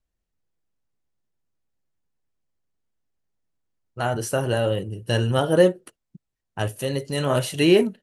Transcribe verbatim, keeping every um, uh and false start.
لا ده سهل أوي، ده المغرب ألفين واتنين وعشرين